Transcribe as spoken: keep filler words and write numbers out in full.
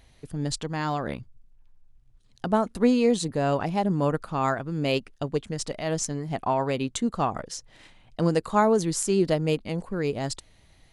from Mister Mallory. About three years ago, I had a motor car of a make of which Mister Edison had already two cars. And when the car was received, I made inquiry as to